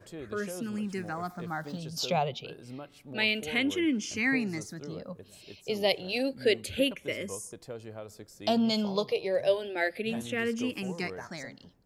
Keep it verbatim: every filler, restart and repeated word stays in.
personally develop a marketing strategy. My intention in sharing this with you is that you could take this and then look at your own marketing strategy and get clarity.